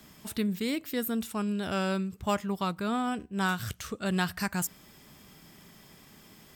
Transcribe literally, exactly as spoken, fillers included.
Auf dem Weg, wir sind von ähm, Port l'Ouragan nach, äh, nach Carcassonne